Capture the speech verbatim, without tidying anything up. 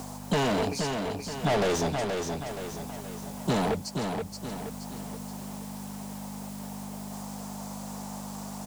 Mm. Mm. Amazing. Amazing. Amazing. Mm. Mm. Mm.